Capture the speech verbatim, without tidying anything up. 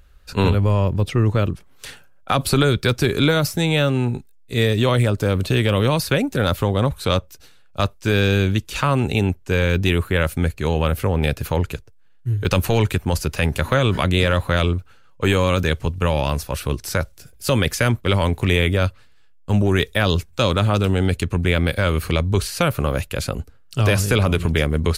Mm. Eller vad, vad tror du själv? Absolut. Jag ty- lösningen är, jag är helt övertygad om. Jag har svängt i den här frågan också. Att, att eh, vi kan inte dirigera för mycket ovanifrån ner till folket. Mm. Utan folket måste tänka själv, agera själv och göra det på ett bra ansvarsfullt sätt. Som exempel, jag har en kollega, de bor i Älta och där hade de mycket problem med överfulla bussar för några veckor sedan. Ja, S L hade problem med buss,